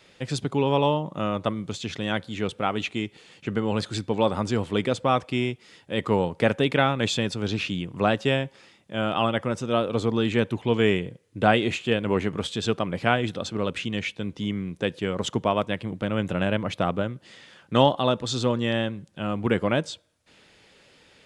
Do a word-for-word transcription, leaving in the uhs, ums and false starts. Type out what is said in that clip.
Jak se spekulovalo, tam prostě šly nějaký že jo, zprávičky, že by mohli zkusit povolat Hansiho Flicka zpátky jako caretakera, než se něco vyřeší v létě, ale nakonec se teda rozhodli, že Tuchlovi dají ještě, nebo že prostě si ho tam nechají, že to asi bude lepší, než ten tým teď rozkopávat nějakým úplně novým trenérem a štábem. No, ale po sezóně bude konec.